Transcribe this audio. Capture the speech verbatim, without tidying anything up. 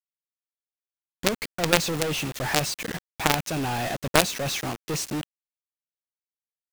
Book a reservation for Hester, Pat and I at the best restaurant distant